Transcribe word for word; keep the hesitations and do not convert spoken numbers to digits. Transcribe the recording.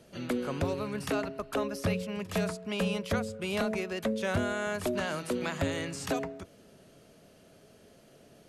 Come over and start up a conversation with just me, and trust me, I'll give it a chance. Now take my hand, stop